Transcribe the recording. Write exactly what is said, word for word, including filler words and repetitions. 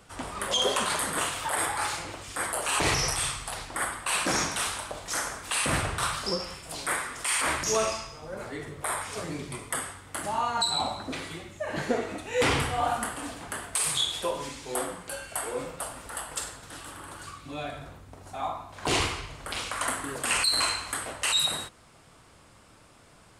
Cuốn. Cuốn. Ba sáu chín. Trộn bốn bốn mười sáu.